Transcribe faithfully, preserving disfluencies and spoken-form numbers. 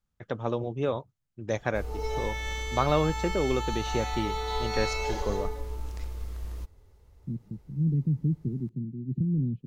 একটা ভালো মুভিও দেখার আর কি। তো বাংলা মুভির চাইতে ওগুলোতে বেশি আর কি ইন্টারেস্ট ফিল করবা। আচ্ছা, আমার দেখা হয়েছে রিসেন্টলি রিসেন্টলি না